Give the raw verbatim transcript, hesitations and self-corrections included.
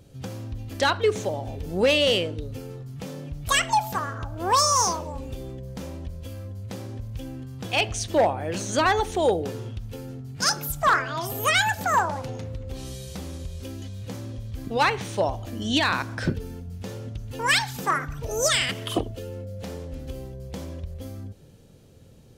W for whale. W for whale. X for xylophone. X for xylophone. Y for yak. Y for yak.